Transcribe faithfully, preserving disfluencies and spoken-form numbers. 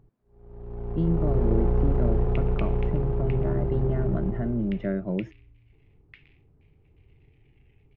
邊個會知道北角清風街邊間雲吞麵最好食